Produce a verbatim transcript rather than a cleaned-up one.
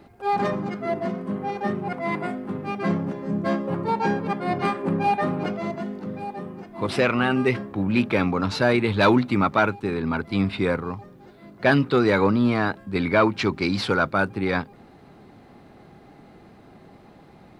José Hernández publica en Buenos Aires la última parte del Martín Fierro, canto de agonía del gaucho que hizo la patria